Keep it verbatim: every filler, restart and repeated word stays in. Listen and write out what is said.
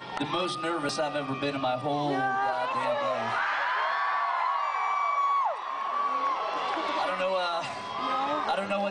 The most nervous I've ever been in my whole goddamn life. I don't know, uh, I don't know what